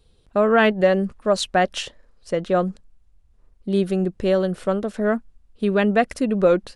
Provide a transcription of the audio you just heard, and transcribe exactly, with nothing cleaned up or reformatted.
"All right then, Crosspatch," said Jan. Leaving the pail in front of her, he went back to the boat